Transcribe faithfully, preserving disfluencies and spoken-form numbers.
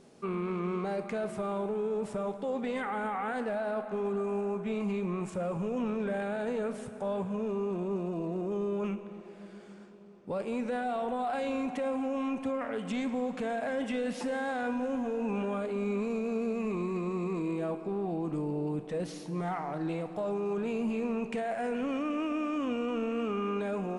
ثم كفروا فطبع على قلوبهم فهم لا يفقهون وإذا رأيتهم تعجبك أجسامهم وإن يقولوا تسمع لقولهم كأنهم